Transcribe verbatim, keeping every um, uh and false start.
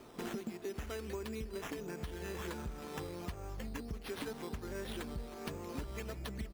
So you dey find money like an treasure. You put yourself for pressure. Looking up to people.